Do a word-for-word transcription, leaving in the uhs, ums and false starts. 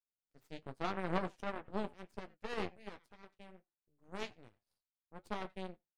Because I'm your host, Trevor Blue, and today we are talking greatness. We're talking